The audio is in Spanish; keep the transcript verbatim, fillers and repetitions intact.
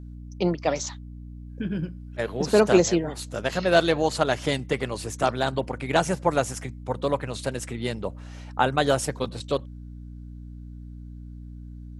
en mi cabeza. Me gusta, Espero que les sirva. Me gusta. Déjame darle voz a la gente que nos está hablando, porque gracias por, las, por todo lo que nos están escribiendo. Alma ya se contestó.